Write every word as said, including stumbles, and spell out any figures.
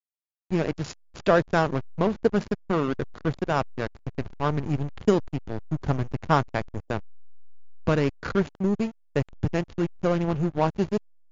you know, it just starts out like most of us have heard of cursed objects that can harm and even kill people who come into contact with them. But a cursed movie that can potentially kill anyone who watches it